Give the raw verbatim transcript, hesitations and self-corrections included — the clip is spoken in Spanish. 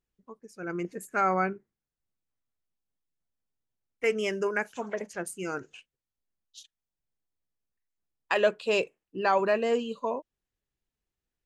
o que solamente estaban teniendo una conversación. A lo que Laura le dijo